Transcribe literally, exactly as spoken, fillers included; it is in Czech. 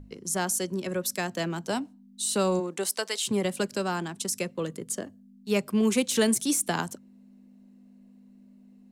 zásadní evropská témata jsou dostatečně reflektována v české politice? Jak může členský stát